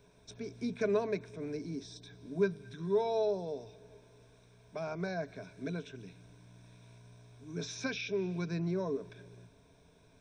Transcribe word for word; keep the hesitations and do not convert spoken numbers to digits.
Be economic from the East, withdrawal by America militarily, recession within Europe,